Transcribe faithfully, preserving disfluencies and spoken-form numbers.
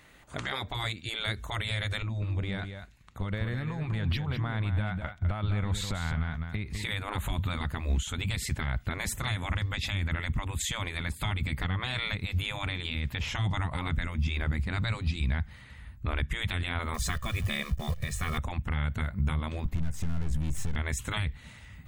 Abbiamo poi il Corriere dell'Umbria. Corriere dell'Umbria, giù le mani da Dalle Rossana, e si vede una foto della Camusso. Di che si tratta? Nestlé vorrebbe cedere le produzioni delle storiche caramelle e di Ore Liete, sciopero alla Perugina, perché la Perugina non è più italiana da un sacco di tempo, è stata comprata dalla multinazionale svizzera Nestlé.